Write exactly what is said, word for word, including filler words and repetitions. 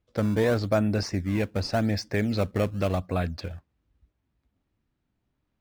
També es van decidir a passar més temps a prop de la platja.